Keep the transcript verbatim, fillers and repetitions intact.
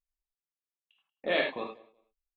É, com